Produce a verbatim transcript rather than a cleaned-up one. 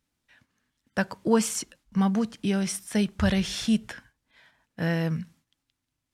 Так ось, мабуть, і ось цей перехід